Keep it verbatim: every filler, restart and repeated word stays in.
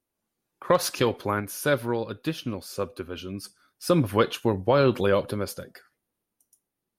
Crosskill planned several additional subdivisions, some of which were wildly optimistic.